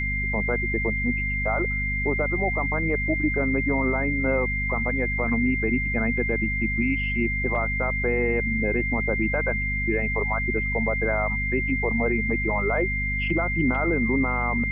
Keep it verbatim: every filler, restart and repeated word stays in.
responsabil de conținut digital. O să avem o campanie publică în mediul online, campania se va numi Verifică înainte de a distribui și se va axa pe responsabilitatea în distribuirea informațiilor și combaterea dezinformării în mediul online. Și la final, în luna